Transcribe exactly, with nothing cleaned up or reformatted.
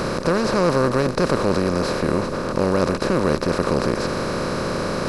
There is, however, a great difficulty in this view, or rather two great difficulties.